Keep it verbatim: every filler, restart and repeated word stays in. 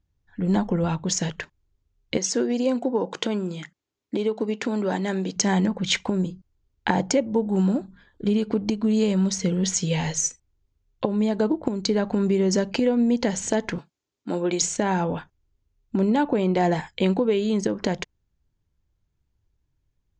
Lunaku lwakusatu. Essuubi ly'enkuba okutonnya liri ku bitundu ana mu bitaano ku kikumi, ate ebbugumu liri ku diguli emu Celsius. Omuyaga gukuntira ku mbiro za kilomita ssatu mu buli ssaawa. Mu nnaku endala enkuba eyinza obutatu